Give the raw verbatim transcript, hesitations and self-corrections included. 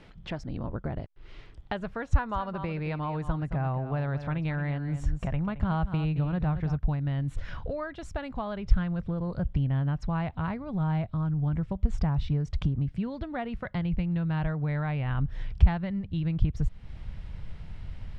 Trust me, you won't regret it. As a first-time mom of the baby, I'm always on the go, whether it's running errands, getting my coffee, going to doctor's appointments, or just spending quality time with little Athena. And that's why I rely on wonderful pistachios to keep me fueled and ready for anything, no matter where I am. Kevin even keeps us